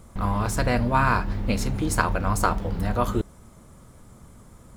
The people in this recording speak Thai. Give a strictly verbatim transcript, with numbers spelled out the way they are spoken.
อ๋อแสดงว่าอย่างเช่นพี่สาวกับน้องสาวผมเนี่ยก็คือ